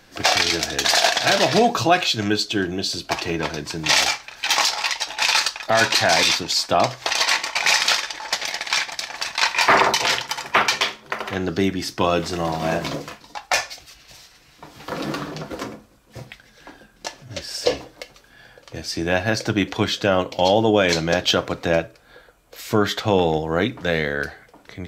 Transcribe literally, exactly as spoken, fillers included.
Potato Heads. I have a whole collection of Mister and Missus Potato Heads in my archives of stuff. And the baby spuds and all that. Let's see. Yeah, see, that has to be pushed down all the way to match up with that first hole right there. Can,